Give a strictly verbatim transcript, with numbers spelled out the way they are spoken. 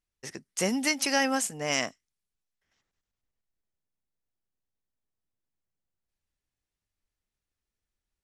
ですけど、全然違いますね。